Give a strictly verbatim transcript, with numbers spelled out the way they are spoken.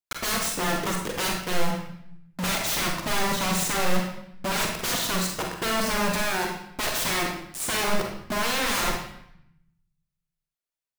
Closer is the April, that shall cleanse your soul. My precious, the crimson dew, that shall send nearer.